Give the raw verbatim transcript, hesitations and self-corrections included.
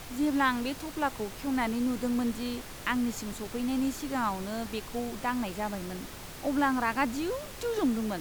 जेब्ला आं बे थफ्लाखौ खेवनानै नुदोंमोन दि आंनिसिम सौफैनायनि सिगाङावनो बेखौ दांनाय जाबायमोन, अब्ला आं रागा दिउ दिउ जोंदोंमोन।